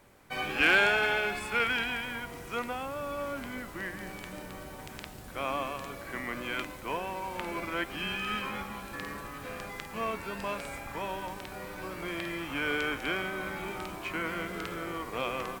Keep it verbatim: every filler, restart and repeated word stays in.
Если б знали вы, как мне дороги подмосковные вечера.